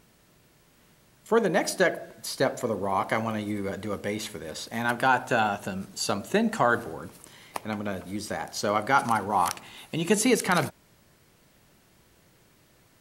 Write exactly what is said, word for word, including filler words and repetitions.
For the next step, step for the rock, I want to uh, do a base for this. And I've got uh, some, some thin cardboard, and I'm going to use that. So I've got my rock. And you can see it's kind of